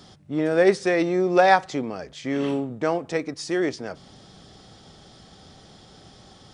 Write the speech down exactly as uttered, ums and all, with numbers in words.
You know, they say you laugh too much, you don't take it serious enough.